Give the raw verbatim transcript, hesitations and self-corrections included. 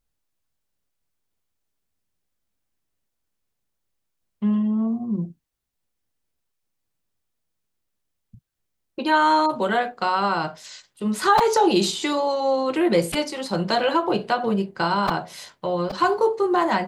음, 그냥 뭐랄까, 좀 사회적 이슈를 메시지로 전달을 하고 있다 보니까, 어, 한국뿐만